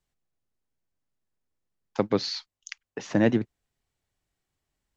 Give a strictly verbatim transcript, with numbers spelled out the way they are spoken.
طب بص، السنة دي